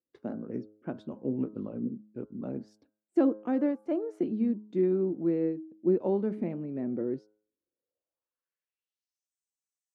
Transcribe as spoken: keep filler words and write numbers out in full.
families, perhaps not all at the moment, but most. So are there things that you do with with older family members